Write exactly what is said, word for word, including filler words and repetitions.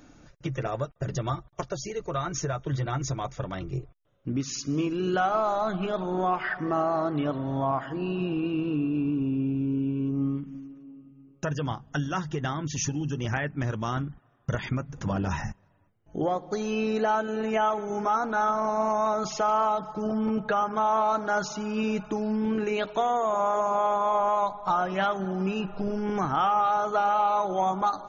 की तिलावत, तर्जमा और तफसीर कुरान सिरातुल जिनान समाअत फरमाएंगे। बिस्मिल्लाहिर्रहमानिर्रहीम। तर्जमा, अल्लाह के नाम से शुरू जो निहायत मेहरबान रहमत वाला है। वक़ीलल यौमा नंसाकुम कमा नसीतुम लिक़ा यौमिकुम हाज़ा वमा